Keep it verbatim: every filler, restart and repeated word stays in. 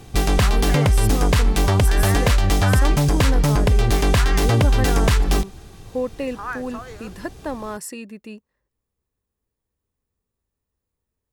hotel पूल् पिधत्तमासीदिति